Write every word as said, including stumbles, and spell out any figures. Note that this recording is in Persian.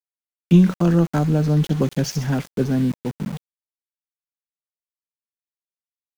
این کار را قبل از آنکه با کسی حرف بزنید بکنید.